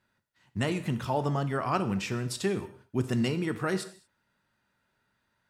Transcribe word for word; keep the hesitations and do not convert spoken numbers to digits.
Now you can call them on your auto insurance too with the Name Your Price.